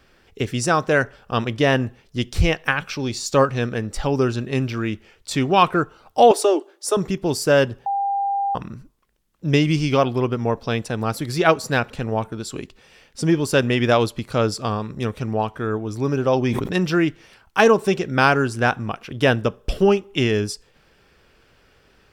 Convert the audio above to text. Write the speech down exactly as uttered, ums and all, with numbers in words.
If he's out there, um, again, you can't actually start him until there's an injury to Walker. Also, some people said um, maybe he got a little bit more playing time last week because he outsnapped Ken Walker this week. Some people said maybe that was because um, you know Ken Walker was limited all week with injury. I don't think it matters that much. Again, the point is